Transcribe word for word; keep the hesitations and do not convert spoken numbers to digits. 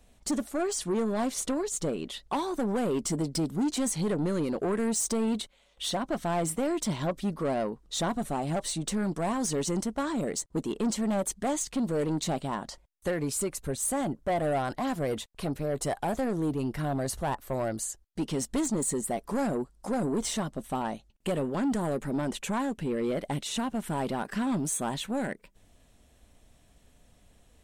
to the first real-life store stage, all the way to the did we just hit a million orders stage. Shopify is there to help you grow. Shopify helps you turn browsers into buyers with the internet's best converting checkout. thirty-six percent better on average compared to other leading commerce platforms. Because businesses that grow, grow with Shopify. Get a one dollar per month trial period at shopify dot com slash work.